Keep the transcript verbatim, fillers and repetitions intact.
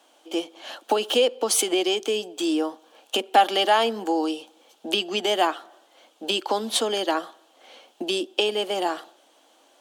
poiché possederete il Dio, che parlerà in voi, vi guiderà, vi consolerà, vi eleverà.